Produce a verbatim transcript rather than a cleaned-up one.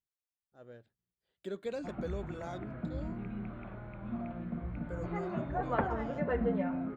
A ver. Creo que era el de pelo blanco. Pero no, no, no.